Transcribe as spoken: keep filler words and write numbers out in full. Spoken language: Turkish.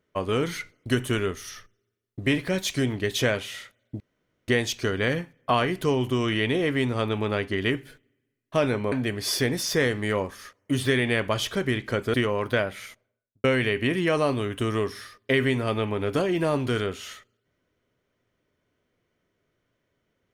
Alır, götürür. Birkaç gün geçer. Genç köle, ait olduğu yeni evin hanımına gelip, "Hanımım, efendimiz seni sevmiyor. Üzerine başka bir kadın diyor" der. Böyle bir yalan uydurur. Evin hanımını da inandırır.